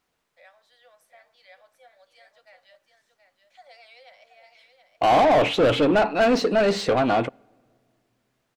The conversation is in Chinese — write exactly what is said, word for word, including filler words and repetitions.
然后是这种三 D 的，然后建模建的就感觉看起来感觉有点 A I， 有点 A I。哦，是的，是的，那那你喜那你喜欢哪种？